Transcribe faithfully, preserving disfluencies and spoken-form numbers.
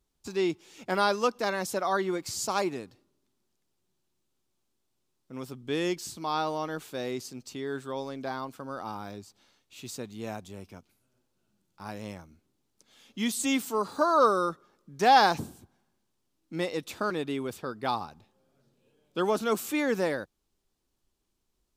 And I looked at her and I said, "Are you excited?" And with a big smile on her face and tears rolling down from her eyes, she said, "Yeah, Jacob, I am." You see, for her, death meant eternity with her God. There was no fear there.